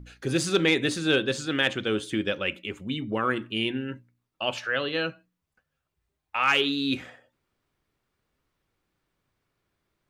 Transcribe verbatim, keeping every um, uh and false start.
Because this is a ma- this is a this is a match with those two that, like, if we weren't in Australia, I